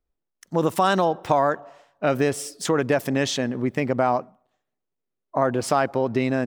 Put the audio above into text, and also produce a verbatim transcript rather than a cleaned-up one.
Well, the final part of this sort of definition, we think about our disciple, Dina,